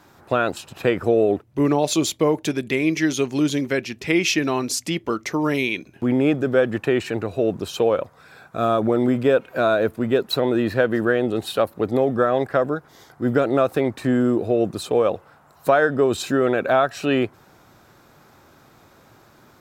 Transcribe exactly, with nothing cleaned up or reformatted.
plants to take hold. Boone also spoke to the dangers of losing vegetation on steeper terrain. We need the vegetation to hold the soil. Uh, when we get, uh, if we get some of these heavy rains and stuff with no ground cover, we've got nothing to hold the soil. Fire goes through and it actually